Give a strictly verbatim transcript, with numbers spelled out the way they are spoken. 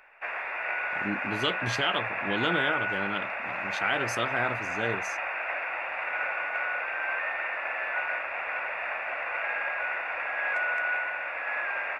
بالظبط مش هيعرف، والله ما يعرف يعني، انا مش عارف صراحة يعرف ازاي بس.